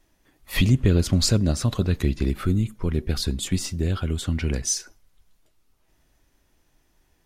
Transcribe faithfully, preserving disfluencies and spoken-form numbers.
Philippe est responsable d'un centre d'accueil téléphonique pour les personnes suicidaires à Los Angeles.